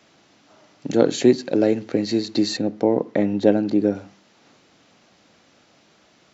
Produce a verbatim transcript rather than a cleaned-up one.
George Street aligned Francis de Singapore and Jalan Tiga.